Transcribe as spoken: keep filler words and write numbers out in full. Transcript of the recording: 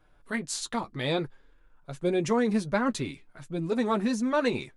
Great Scott, man! I've been enjoying his bounty. I've been living on his money.